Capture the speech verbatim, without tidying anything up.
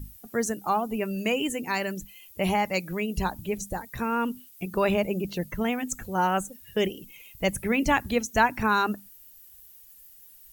and all the amazing items they have at green top gifts dot com, and go ahead and get your Clarence Claus hoodie. That's green top gifts dot com.